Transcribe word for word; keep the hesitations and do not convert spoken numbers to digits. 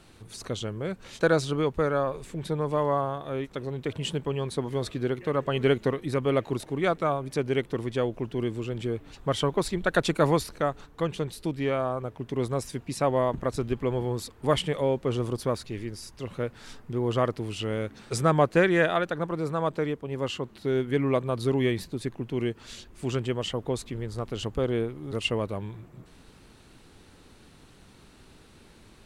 wskażemy. Teraz, żeby opera funkcjonowała, tak zwany techniczny pełniący obowiązki dyrektora, pani dyrektor Izabela Kurz-Kuriata, wicedyrektor Wydziału Kultury w Urzędzie Marszałkowskim. Taka ciekawostka, kończąc studia na kulturoznawstwie, pisała pracę dyplomową właśnie o operze wrocławskiej, więc trochę było żartów, że zna materię, ale tak naprawdę zna materię, ponieważ od wielu lat nadzoruje instytucje kultury w Urzędzie Marszałkowskim, więc zna też opery, zaczęła tam